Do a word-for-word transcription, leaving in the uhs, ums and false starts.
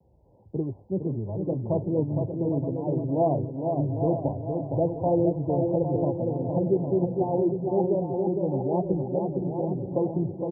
But it was sticking me. Like a couple of couple of and I was live. The best part is that I cut myself one hundred thirty hours, four runs, four runs, walking, walking, walking,